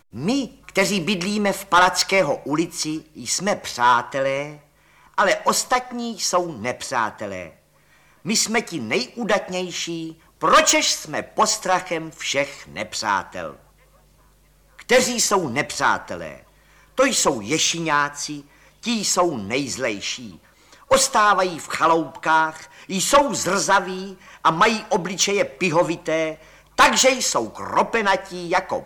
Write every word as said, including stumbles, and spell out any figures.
My, kteří bydlíme v Palackého ulici, jsme přátelé, ale ostatní jsou nepřátelé. My jsme ti nejudatnější, pročež jsme postrachem všech nepřátel. Kteří jsou nepřátelé? To jsou ješiňáci, ti jsou nejzlejší. Ostávají v chaloupkách, jsou zrzaví a mají obličeje pihovité, takže jsou kropenatí jako